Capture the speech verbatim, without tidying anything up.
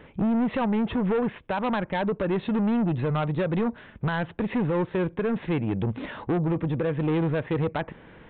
E inicialmente o voo estava marcado para este domingo, dezenove de abril, mas precisou ser transferido. O grupo de brasileiros a ser repatriado